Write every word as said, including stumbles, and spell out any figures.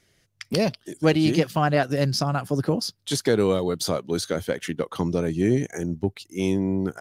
Yeah. Where do you, you get find out and sign up for the course? Just go to our website, blue sky factory dot com dot a u, and book in